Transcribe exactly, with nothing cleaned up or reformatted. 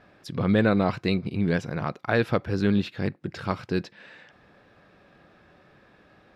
Sie über Männer nachdenken, irgendwie als eine Art Alpha-Persönlichkeit betrachtet.